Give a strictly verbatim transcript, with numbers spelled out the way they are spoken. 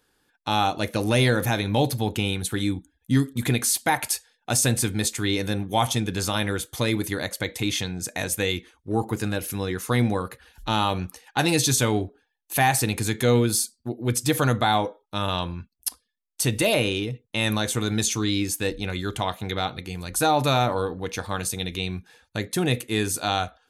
uh, like the layer of having multiple games where you you you can expect a sense of mystery, and then watching the designers play with your expectations as they work within that familiar framework. Um, I think it's just so fascinating because it goes, what's different about um, today and like sort of the mysteries that, you know, you're talking about in a game like Zelda or what you're harnessing in a game like Tunic is uh,